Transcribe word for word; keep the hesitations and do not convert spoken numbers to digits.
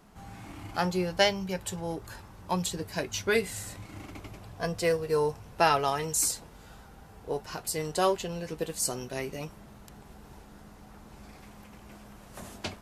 and you'll then be able to walk onto the coach roof and deal with your bow lines, or perhaps indulge in a little bit of sunbathing.